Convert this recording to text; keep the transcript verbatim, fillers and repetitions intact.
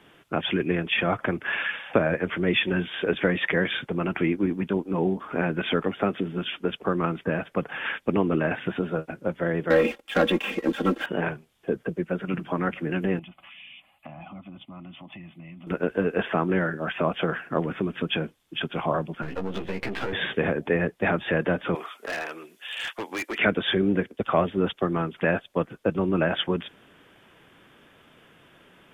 absolutely in shock, and uh, information is, is very scarce at the minute. We we, we don't know uh, the circumstances of this, this poor man's death, but, but nonetheless, this is a, a very, very tragic incident uh, to, to be visited upon our community. And just, uh, whoever this man is, won't see his name, but his family, our, our thoughts are, are with him. It's such a such a horrible thing. It was a vacant house. They they they have said that, so um, we we can't assume the, the cause of this poor man's death, but it nonetheless would